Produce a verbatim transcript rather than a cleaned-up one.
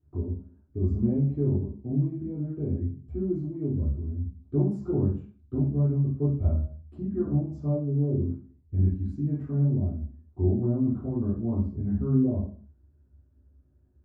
There was a man killed only the other day through his wheel buckling. Don't scorch. Don't ride on the footpath. Keep your own side of the road. And if you see a tram line, go around the corner at once and hurry up.